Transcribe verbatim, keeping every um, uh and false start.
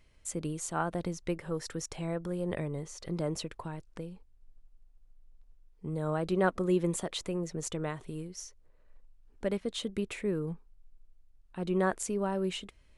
Siddy saw that his big host was terribly in earnest, and answered quietly, "No, I do not believe in such things, Mister Matthews. But if it should be true, I do not see why we should